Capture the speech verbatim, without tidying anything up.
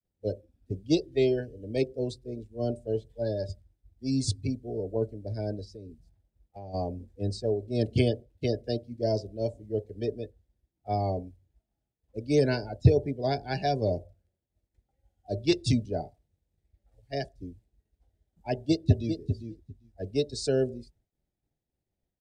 But to get there and to make those things run first class, these people are working behind the scenes. Um, and so, again, can't can't thank you guys enough for your commitment. Um, again, I, I tell people I, I have a, a get-to job. I have to. I get to do this. I get to serve these